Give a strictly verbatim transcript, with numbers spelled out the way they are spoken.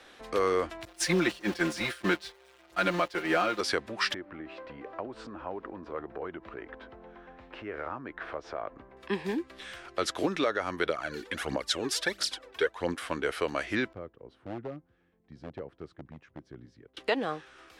äh, ziemlich intensiv mit einem Material, das ja buchstäblich die Außenhaut unserer Gebäude prägt. Keramikfassaden. Mhm. Als Grundlage haben wir da einen Informationstext, der kommt von der Firma Hilpert aus Fulda. Die sind ja auf das Gebiet spezialisiert. Genau.